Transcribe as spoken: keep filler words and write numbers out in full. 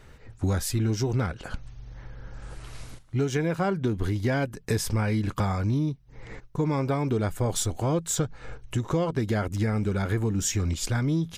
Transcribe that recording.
Voici le journal. Le général de brigade Esmaïl Qaani, commandant de la force Quds du corps des gardiens de la révolution islamique,